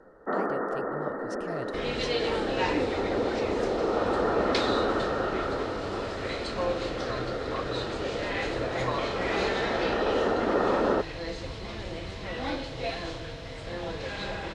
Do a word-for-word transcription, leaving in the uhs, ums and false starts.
I don't think the Marquis cared.